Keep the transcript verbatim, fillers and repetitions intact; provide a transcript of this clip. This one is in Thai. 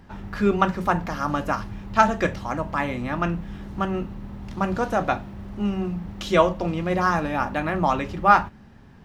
คือมันคือฟันกรามมาจ้ะถ้าถ้าเกิดถอนออกไปอย่างเงี้ยมันมันมันก็จะแบบอืมเคี้ยวตรงนี้ไม่ได้เลยอ่ะดังนั้นหมอเลยคิดว่า